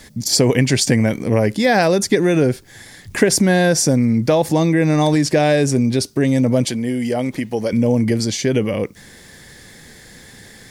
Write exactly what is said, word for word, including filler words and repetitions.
so interesting that we're like, yeah, let's get rid of Christmas and Dolph Lundgren and all these guys and just bring in a bunch of new young people that no one gives a shit about.